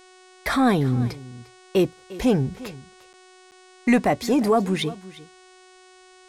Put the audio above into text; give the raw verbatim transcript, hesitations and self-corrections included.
kind et pink. Le papier doit bouger.